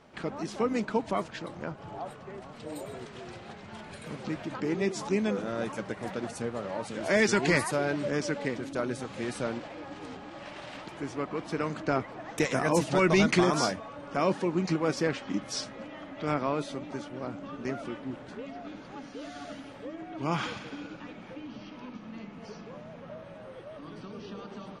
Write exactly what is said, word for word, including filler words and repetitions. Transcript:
Ist voll mit dem Kopf aufgeschlagen, ja. Und liegt die Beine jetzt drinnen. Äh, ich glaube, der kommt da nicht selber raus. Er ist, ist okay. Sein. Er ist okay. Dürfte alles okay sein. Das war Gott sei Dank der, der, der Auffallwinkel. Halt der Auffallwinkel war sehr spitz da heraus und das war in dem Fall gut. Wow.